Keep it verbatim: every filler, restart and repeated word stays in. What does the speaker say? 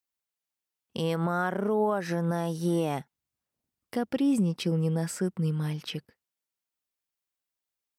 «И мороженое!» — капризничал ненасытный мальчик.